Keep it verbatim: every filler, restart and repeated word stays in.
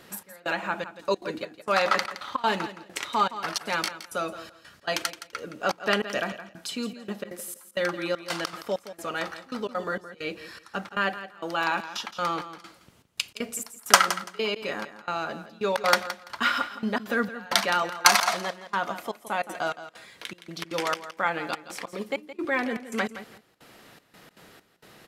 mascara that I haven't opened yet. So I have a ton, a ton of samples. So like a benefit, I have two benefits, they're real, and then a full size one. I have two Laura Mercier, a Bad Lash, um, it's some big uh, Dior, another Bad Gal Lash, and then I have a full size of the Dior Brandon got this for me. Thank you, Brandon. This is my